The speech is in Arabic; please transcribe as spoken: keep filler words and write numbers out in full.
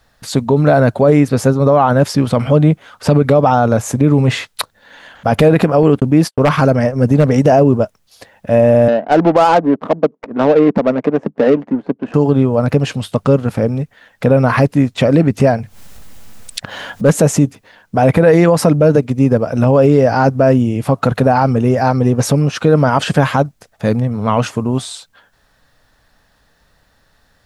نفس الجمله انا كويس بس لازم ادور على نفسي وسامحوني، وساب الجواب على السرير ومشي. بعد كده ركب اول اتوبيس وراح على مع- مدينه بعيده قوي بقى. آه قلبه بقى قعد يتخبط اللي هو ايه، طب انا كده سبت عيلتي وسبت شغلي وانا كده مش مستقر، فاهمني؟ كده انا حياتي اتشقلبت يعني. بس يا سيدي، بعد كده ايه، وصل البلد الجديده بقى اللي هو ايه، قعد بقى يفكر كده اعمل ايه اعمل ايه، بس هو المشكله ما يعرفش فيها حد، فاهمني؟ ما معهوش فلوس.